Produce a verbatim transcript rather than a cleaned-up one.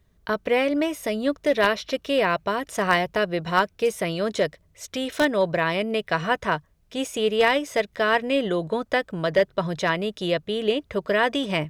अप्रैल में संयुक्त राष्ट्र के आपात सहायता विभाग के संयोजक स्टीफ़न ओ ब्रायन ने कहा था कि सीरियाई सरकार ने लोगों तक मदद पहुंचाने की अपीलें ठुकरा दी हैं।